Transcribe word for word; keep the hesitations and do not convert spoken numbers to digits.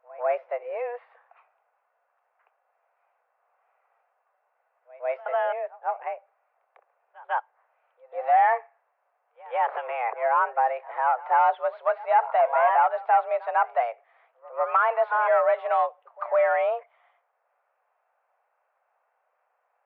Wasted use. Wasted Hello. use. Oh, hey. What's up? You there? Yes, I'm here. You're on, buddy. Tell, tell us what's what's the update, man. Al just tells me it's an update. Remind us of your original query.